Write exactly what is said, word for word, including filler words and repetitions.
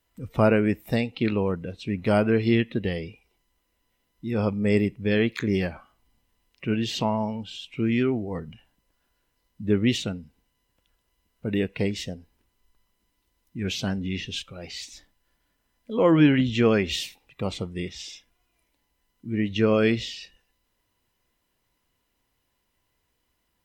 Father, we thank you, Lord, as we gather here today. You have made it very clear through the songs, through your word, the reason for the occasion, your Son, Jesus Christ. Lord, we rejoice because of this. We rejoice